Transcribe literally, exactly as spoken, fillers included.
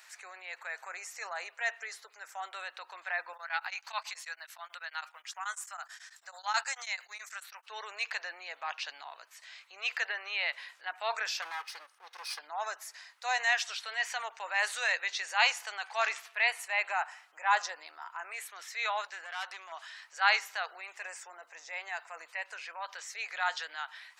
Evropske unije koja je koristila i predpristupne fondove tokom pregovora, a i kohezione fondove nakon članstva, da ulaganje u infrastrukturu nikada nije bačen novac i nikada nije na pogrešan način utrošen novac. To je nešto što ne samo povezuje, već je zaista na korist pre svega građanima, a mi smo svi ovde da radimo zaista u interesu unapređenja kvaliteta života svih građana